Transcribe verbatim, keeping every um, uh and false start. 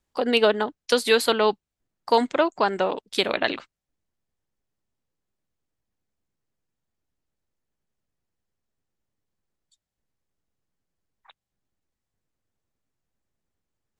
Conmigo no. Entonces yo solo compro cuando quiero ver algo.